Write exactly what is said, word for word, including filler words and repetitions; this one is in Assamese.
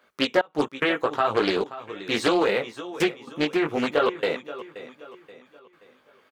পিতা পুত্রের কথা হলেও পিজৌৱে যি কূটনীতিৰ ভূমিকা ললে